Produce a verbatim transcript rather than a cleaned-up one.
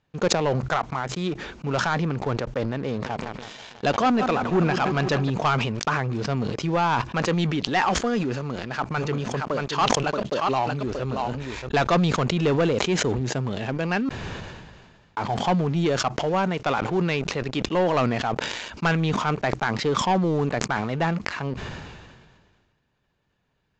ก็จะลงกลับมาที่มูลค่าที่มันควรจะเป็นนั่นเองครับแล้วก็ในตลาดหุ้นนะครับมันจะมีความเห็นต่างอยู่เสมอที่ว่ามันจะมีบิดและออฟเฟอร์อยู่เสมอนะครับมันจะมีคนเปิดช็อตแล้วก็เปิดลองอยู่เสมอแล้วก็มีคนที่เลเวอเรจที่สูงอยู่เสมอครับดังนั้นของข้อมูลที่เยอะครับเพราะว่าในตลาดหุ้นในเศรษฐกิจโลกเราเนี่ยครับมันมีความแตกต่างเชิงข้อมูลแตกต่างในด้านทาง